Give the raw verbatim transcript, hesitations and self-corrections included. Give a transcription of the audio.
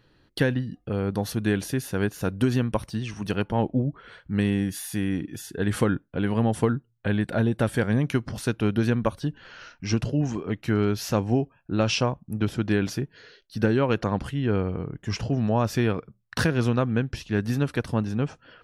Kali euh, dans ce D L C, ça va être sa deuxième partie, je vous dirai pas où, mais c'est, c'est, elle est folle, elle est vraiment folle. Elle est, elle est à faire rien que pour cette deuxième partie. Je trouve que ça vaut l'achat de ce D L C, qui d'ailleurs est à un prix euh, que je trouve moi assez très raisonnable même, puisqu'il est à dix-neuf quatre-vingt-dix-neuf.